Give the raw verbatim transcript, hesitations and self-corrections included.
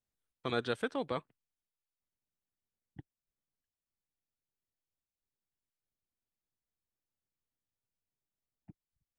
T'en as déjà fait toi ou pas?